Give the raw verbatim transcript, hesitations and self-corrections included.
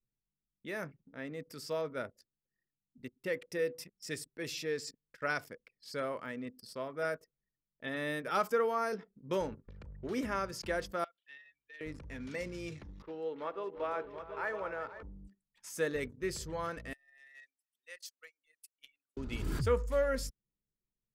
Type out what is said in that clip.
Yeah, I need to solve that. Detected suspicious traffic. So I need to solve that. And after a while, boom, we have Sketchfab, and there is a many cool model, but I wanna select this one and let's bring it in Houdini. So first,